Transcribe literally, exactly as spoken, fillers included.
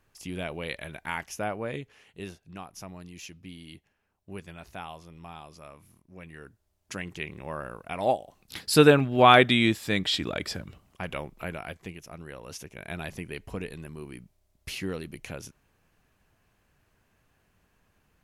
you that way and acts that way is not someone you should be within a thousand miles of when you're drinking or at all. So then why do you think she likes him? I don't, I don't, I think it's unrealistic. And I think they put it in the movie purely because